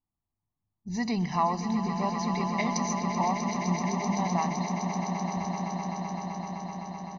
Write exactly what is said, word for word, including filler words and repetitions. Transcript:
Siddinghausen gehört zu den ältesten Orten im Thüringer Land.